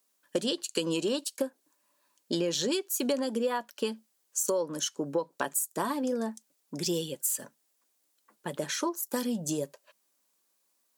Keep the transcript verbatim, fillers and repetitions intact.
Редька не редька, лежит себе на грядке, солнышку бок подставила, греется. Подошел старый дед.